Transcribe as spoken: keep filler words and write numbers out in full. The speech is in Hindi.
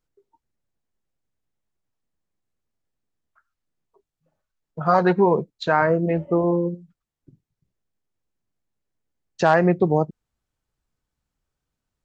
हाँ देखो, चाय में तो चाय में तो बहुत